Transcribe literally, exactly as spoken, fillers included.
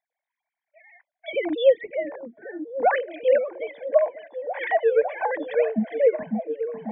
Two years ago, I knew this was you had a recurrent dream too.